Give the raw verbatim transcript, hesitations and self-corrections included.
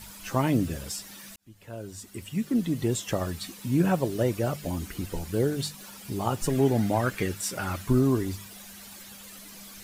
trying this, because if you can do discharge, you have a leg up on people. There's lots of little markets, uh, breweries